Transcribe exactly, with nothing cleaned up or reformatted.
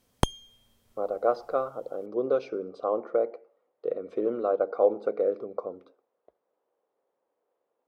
Madagaskar hat einen wunderschönen Soundtrack, der im Film leider kaum zur Geltung kommt.